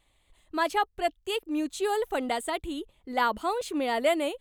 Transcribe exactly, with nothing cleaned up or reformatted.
माझ्या प्रत्येक म्युच्युअल फंडासाठी लाभांश मिळाल्याने